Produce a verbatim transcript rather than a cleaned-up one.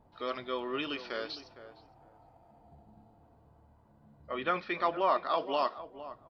Gonna go really fast. Oh, you don't think I'll block? I'll block.